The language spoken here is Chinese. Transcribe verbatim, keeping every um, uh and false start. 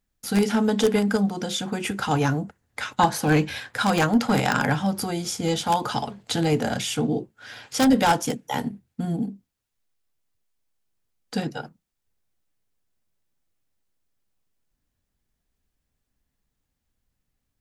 所以他们这边更多的是会去烤羊，烤哦，sorry，烤羊腿啊，然后做一些烧烤之类的食物，相对比较简单。嗯，对的。